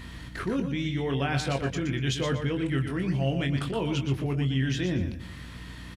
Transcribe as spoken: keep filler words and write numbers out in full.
could be your last opportunity to start building your dream home and close before the year's end.